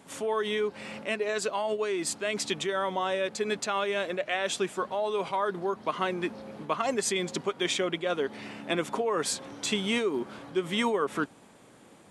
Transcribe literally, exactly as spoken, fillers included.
for you. And as always, thanks to Jeremiah, to Natalia, and to Ashley for all the hard work behind the, behind the scenes to put this show together. And of course, to you, the viewer, for